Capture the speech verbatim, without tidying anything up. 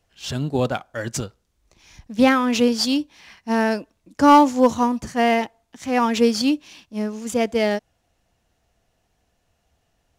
神国的儿子。Viens en Jésus. Euh, quand vous rentrerez en Jésus, vous êtes